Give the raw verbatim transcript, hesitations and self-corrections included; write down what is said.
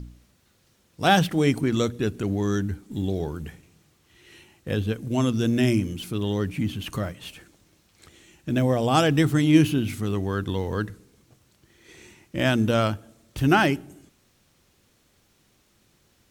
Last week we looked at the word Lord as one of the names for the Lord Jesus Christ. And there were a lot of different uses for the word Lord. And uh, tonight,